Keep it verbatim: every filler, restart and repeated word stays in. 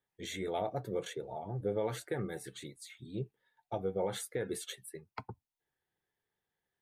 Žila a tvořila ve Valašském Meziříčí a ve Valašské Bystřici.